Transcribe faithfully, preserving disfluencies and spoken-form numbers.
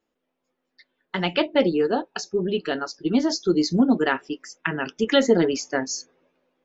En aquest període es publiquen els primers estudis monogràfics en articles i revistes.